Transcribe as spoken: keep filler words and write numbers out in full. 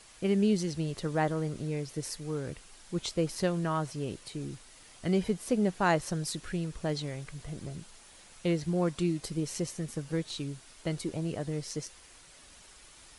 It amuses me to rattle in ears this word, which they so nauseate to, and if it signifies some supreme pleasure and contentment, it is more due to the assistance of virtue than to any other assist